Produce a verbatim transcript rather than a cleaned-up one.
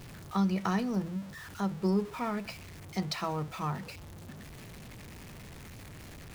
on the island of Blue Park and Tower Park.